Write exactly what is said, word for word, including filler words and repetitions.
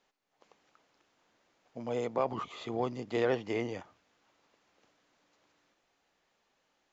у моей бабушки сегодня день рождения.